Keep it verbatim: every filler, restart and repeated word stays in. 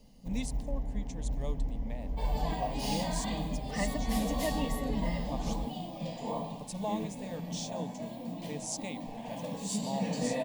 When these poor creatures grow to be men, millstones crush them. But so long as they are children, they escape because of their smallness.